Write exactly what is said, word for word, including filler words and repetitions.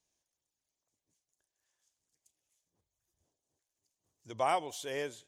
The Bible says